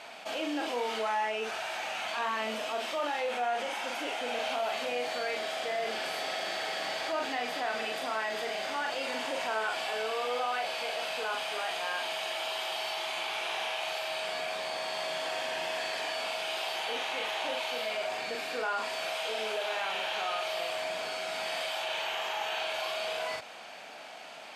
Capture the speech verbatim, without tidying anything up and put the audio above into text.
in the hallway, and I've gone over this particular part here, for instance, God knows how many times, and it can't even pick up a light bit of fluff like that. It's just pushing it, the fluff, all around the carpet.